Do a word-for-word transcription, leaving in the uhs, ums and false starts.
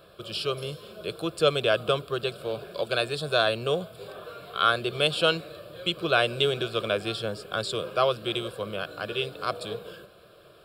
To show me, they could tell me they had done projects for organizations that I know, and they mentioned people I knew in those organizations, and so that was beautiful for me. I, I didn't have to